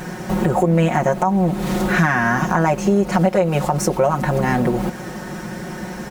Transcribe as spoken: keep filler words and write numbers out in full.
หรือคุณเมย์อาจจะต้องหาอะไรที่ทำให้ตัวเองมีความสุขระหว่างทำงานดู